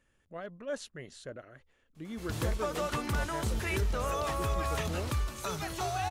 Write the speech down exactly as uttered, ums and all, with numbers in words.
Why, bless me, said I. Do you remember...